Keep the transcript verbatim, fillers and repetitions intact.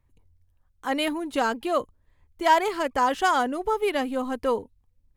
અને હું જાગ્યો ત્યારે હતાશા અનુભવી રહ્યો હતો.